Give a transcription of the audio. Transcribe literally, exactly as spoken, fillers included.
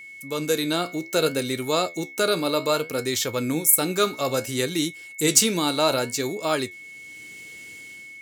ಬಂದರಿನ ಉತ್ತರದಲ್ಲಿರುವ ಉತ್ತರ ಮಲಬಾರ್ ಪ್ರದೇಶವನ್ನು ಸಂಗಮ್ ಅವಧಿಯಲ್ಲಿ ಎಝಿಮಾಲಾ ರಾಜ್ಯವು ಆಳಿತು.